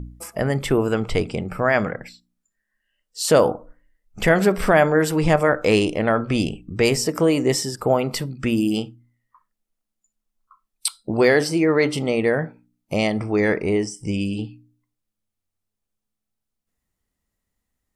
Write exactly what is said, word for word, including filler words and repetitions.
and then two of them take in parameters. So, in terms of parameters, we have our A and our B. Basically, this is going to be where's the originator and where is the